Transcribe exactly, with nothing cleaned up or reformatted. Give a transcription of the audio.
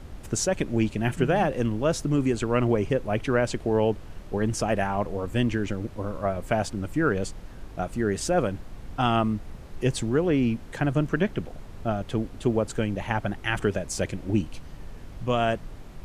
the second week, and after that, unless the movie is a runaway hit like Jurassic World or Inside Out or Avengers or, or uh, Fast and the Furious, uh, Furious seven, um, it's really kind of unpredictable uh, to to what's going to happen after that second week. But